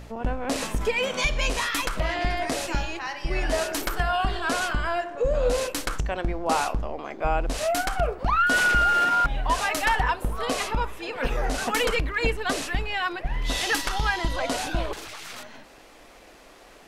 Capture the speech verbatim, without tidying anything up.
Whatever. Skinny dipping, guys! Hey, we look so hot. Ooh. It's gonna be wild. Oh my god. Oh my god, I'm sick. I have a fever. forty degrees and I'm drinking. I'm in a pool and it's like.